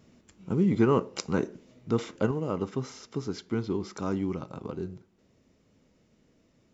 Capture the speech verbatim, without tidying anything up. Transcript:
I mean you cannot like the I know lah the first first experience will scar you lah but then